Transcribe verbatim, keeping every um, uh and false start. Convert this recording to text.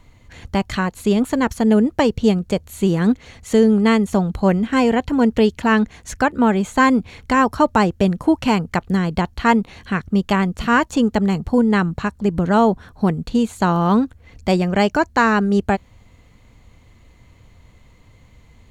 แต่ขาดเสียงสนับสนุนไปเพียงเจ็ดเสียงซึ่งนั่นส่งผลให้รัฐมนตรีคลังสก็อตต์มอริสันก้าวเข้าไปเป็นคู่แข่งกับนายดัตตันหากมีการท้าชิงตำแหน่งผู้นำพรรคลิเบอรัลหนที่สองแต่อย่างไรก็ตามมี